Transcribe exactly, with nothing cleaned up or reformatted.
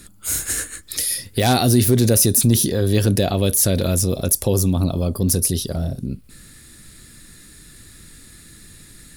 Ja, also ich würde das jetzt nicht äh, während der Arbeitszeit also als Pause machen, aber grundsätzlich äh,